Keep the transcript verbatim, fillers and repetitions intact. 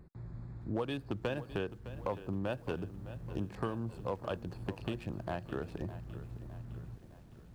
What is the benefit of the method in terms of identification accuracy?